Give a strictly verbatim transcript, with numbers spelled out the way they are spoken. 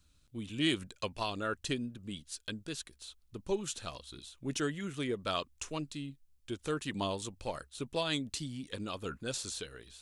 We lived upon our tinned meats and biscuits. The post houses, which are usually about twenty to thirty miles apart, supplying tea and other necessaries,